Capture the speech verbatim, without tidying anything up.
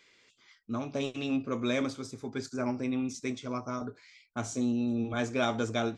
Não tem nenhum problema, se você for pesquisar, não tem nenhum incidente relatado, assim, mais grave das, gal